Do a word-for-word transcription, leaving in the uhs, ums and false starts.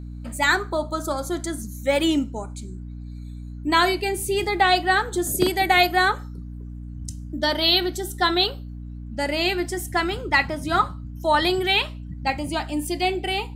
exam purpose also it is very important. Now you can see the diagram. Just see the diagram. The ray which is coming, the ray which is coming, that is your falling ray, that is your incident ray.